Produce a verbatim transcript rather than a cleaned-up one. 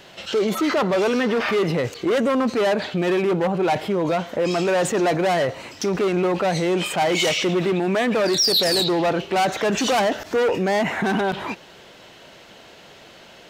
तो इसी का बगल में जो केज है, ये दोनों पेयर मेरे लिए बहुत लाखी होगा, मतलब ऐसे लग रहा है, क्योंकि इन लोगों का हेल्थ, साइज, एक्टिविटी, मूवमेंट और इससे पहले दो बार क्लच कर चुका है। तो मैं